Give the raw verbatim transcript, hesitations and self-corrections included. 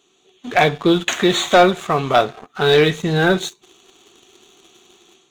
A good crystal from bad, and everything else